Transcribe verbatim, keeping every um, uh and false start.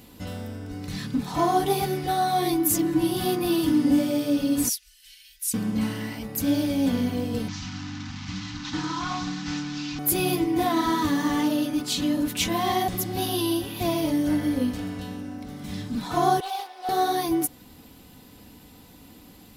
I'm holding on to meaningless words and I did deny that you've trapped me here. I'm holding on to